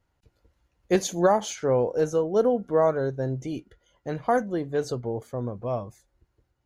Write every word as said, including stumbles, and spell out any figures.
Its rostral is a little broader than deep, and hardly visible from above.